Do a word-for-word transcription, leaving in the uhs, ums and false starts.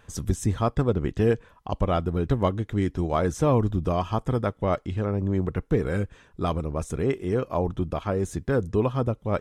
විසි හත වන විට අපරාධවලට වගකිව යුතු වයස අවුරුදු දාහතර දක්වා ඉහළ නැංවීමට පෙර ලබන වසරේ එය අවුරුදු දහය සිට දොළහ දක්වා